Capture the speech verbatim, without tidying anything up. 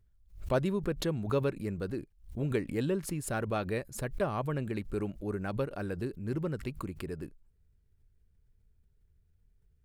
பதிவுபெற்ற முகவர் என்பது உங்கள் எல்எல்சி சார்பாக சட்ட ஆவணங்களைப் பெறும் ஒரு நபர் அல்லது நிறுவனத்தைக் குறிக்கிறது.